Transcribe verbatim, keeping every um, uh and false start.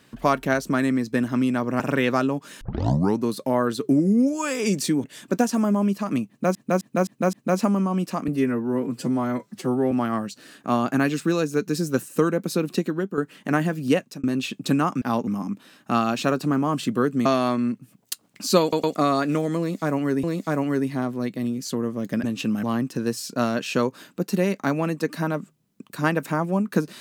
podcast. My name is Benjamin Arevalo. Wrote those R's way too, but that's how my mommy taught me. That's that's that's that's that's how my mommy taught me, you know, roll, to my to roll my R's. Uh, and I just realized that this is the third episode of Ticket Ripper, and I have yet to mention to not out mom. Uh, shout out to my mom. She birthed me. Um. So, uh, normally, I don't really, I don't really have, like, any sort of, like, a mention my line to this, uh, show, but today, I wanted to kind of, kind of have one, because